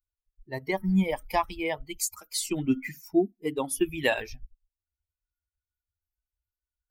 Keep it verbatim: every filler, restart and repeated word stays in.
La dernière carrière d'extraction de tuffeau est dans ce village.